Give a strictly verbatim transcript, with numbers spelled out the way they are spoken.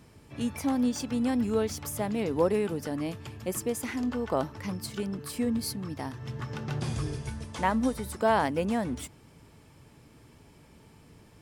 이천이십이년 유월 십삼일 월요일 오전에 에스비에스 한국어 간추린 주요 뉴스입니다. 남호주주가 내년